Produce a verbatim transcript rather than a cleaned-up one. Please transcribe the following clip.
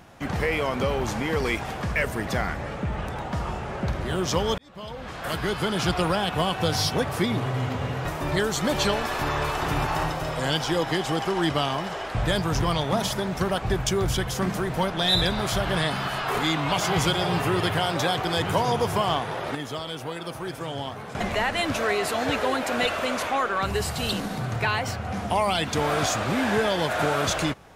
You pay on those nearly every time. Here's Oladipo. A good finish at the rack off the slick feed. Here's Mitchell. And it's Jokic with the rebound. Denver's going to less than productive two of six from three-point land in the second half. He muscles it in through the contact, and they call the foul. And he's on his way to the free throw line. And that injury is only going to make things harder on this team. Guys? All right, Doris. We will, of course, keep